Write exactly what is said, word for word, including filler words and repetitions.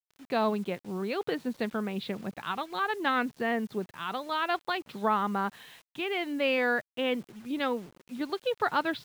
go and get real business information without a lot of nonsense, without a lot of like drama. Get in there and, you know, you're looking for other